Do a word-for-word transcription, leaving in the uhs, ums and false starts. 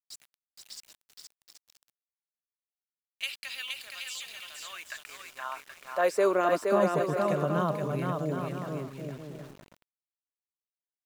Ehkä he lukevat suurta noita kirjaa tai seuraavat kaupat kello naapurilla.